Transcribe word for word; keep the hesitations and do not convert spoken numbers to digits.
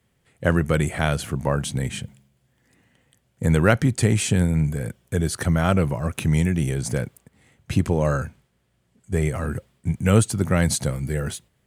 everybody has for Bard's Nation. And the reputation that, that has come out of our community is that people are, they are nose to the grindstone. They are